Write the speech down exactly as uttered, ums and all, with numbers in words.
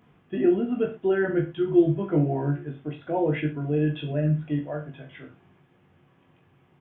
The Elizabeth Blair McDougall Book Award is for scholarship related to landscape architecture.